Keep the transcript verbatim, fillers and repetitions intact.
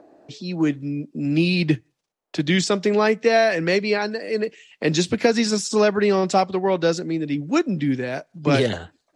he would need to do something like that. And maybe I, and, and just because he's a celebrity on top of the world doesn't mean that he wouldn't do that. But yeah.